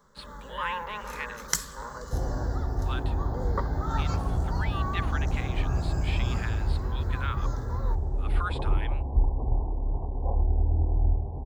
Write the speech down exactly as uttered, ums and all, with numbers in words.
It's blinding headache. But in three different occasions, she has woken up. The first time,